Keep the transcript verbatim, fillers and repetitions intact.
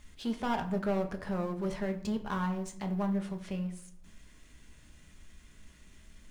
He thought of the girl at the cove with her deep eyes and wonderful face.